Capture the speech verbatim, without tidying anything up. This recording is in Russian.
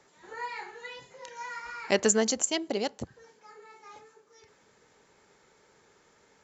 это значит всем привет